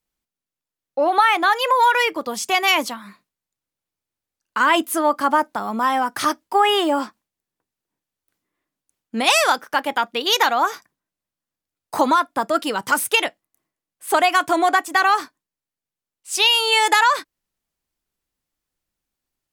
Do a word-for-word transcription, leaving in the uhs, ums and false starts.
お前何も悪いことしてねえじゃん。あいつをかばったお前はかっこいいよ。迷惑かけたっていいだろ。困った時は助ける。それが友達だろ。親友だろ。